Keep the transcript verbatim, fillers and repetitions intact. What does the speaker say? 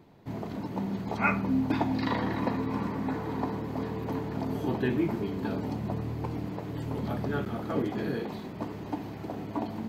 ხოდები გვინდა. მაგიდან ახავიდეთ.